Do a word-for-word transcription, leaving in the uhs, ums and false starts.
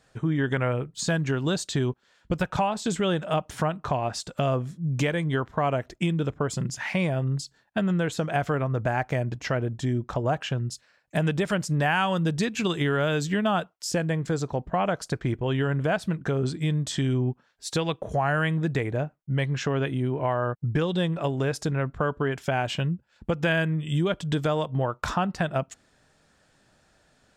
who you're going to send your list to. But the cost is really an upfront cost of getting your product into the person's hands. And then there's some effort on the back end to try to do collections. And the difference now in the digital era is you're not sending physical products to people. Your investment goes into still acquiring the data, making sure that you are building a list in an appropriate fashion. But then you have to develop more content up.